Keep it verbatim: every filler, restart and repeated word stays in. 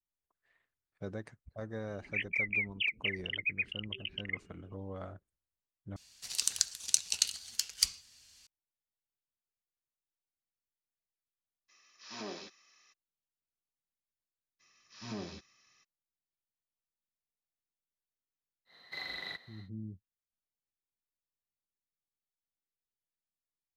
فده كانت حاجة حاجة تبدو منطقية، لكن الفيلم كان حلو في اللي هو مهم.